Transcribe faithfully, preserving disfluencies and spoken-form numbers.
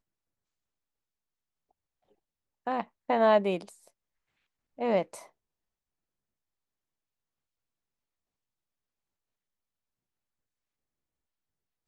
Heh, fena değiliz. Evet.